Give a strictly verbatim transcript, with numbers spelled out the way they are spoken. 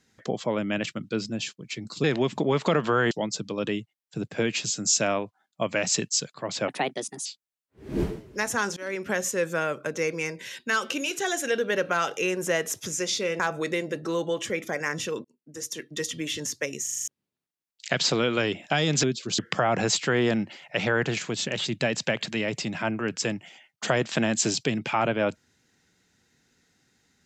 portfolio management business, which includes we've got we've got a very responsibility for the purchase and sale of assets across our trade business. That sounds very impressive, uh, uh, Damien. Now, can you tell us a little bit about A N Z's position have within the global trade financial distri- distribution space? Absolutely. A N Z has a proud history and a heritage which actually dates back to the eighteen hundreds, and trade finance has been part of our